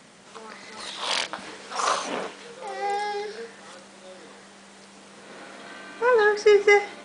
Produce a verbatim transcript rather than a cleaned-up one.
Hello, Susie.